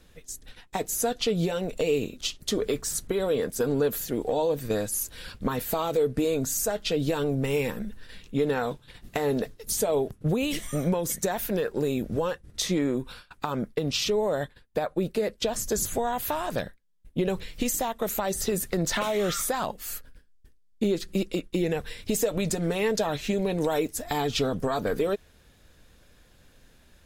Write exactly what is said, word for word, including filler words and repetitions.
At such a young age, to experience and live through all of this, my father being such a young man, you know, and so we most definitely want to um, ensure that we get justice for our father. You know, he sacrificed his entire self. He, he, you know, he said, we demand our human rights as your brother. There